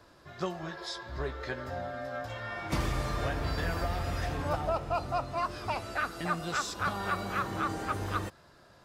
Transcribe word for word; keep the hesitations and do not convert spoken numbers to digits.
Though it's breaking when there are clouds in the sky.